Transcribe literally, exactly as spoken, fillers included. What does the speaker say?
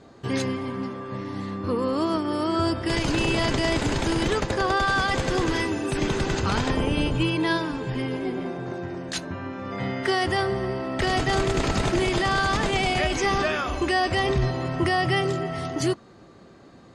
हो कहीं अगर तू रुका तो मंजिल आएगी ना फिर, कदम कदम मिलाए जा गगन गगन झुक